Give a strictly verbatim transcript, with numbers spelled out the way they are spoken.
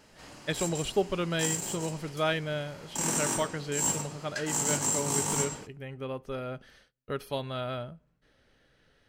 En sommigen stoppen ermee, sommigen verdwijnen, sommigen herpakken zich, sommigen gaan even weg en komen weer terug. Ik denk dat dat een uh, soort van... Uh,